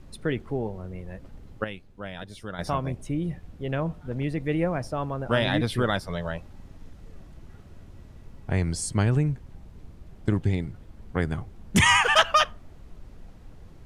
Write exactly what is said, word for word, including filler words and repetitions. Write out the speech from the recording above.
It's pretty cool. I mean, it, Ray, Ray, I just realized Tommy something. Tommy T, you know, the music video. I saw him on the. Ray, on the I just realized something, Ray. I am smiling through pain right now.